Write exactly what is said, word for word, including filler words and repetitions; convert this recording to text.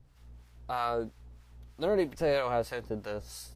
Uh, Nerdy Potato has hinted this